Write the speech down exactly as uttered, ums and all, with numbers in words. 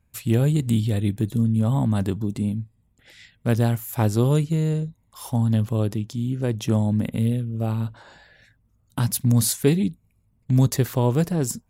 جغرافیای دیگری به دنیا آمده بودیم و در فضای خانوادگی و جامعه و اتمسفری متفاوت از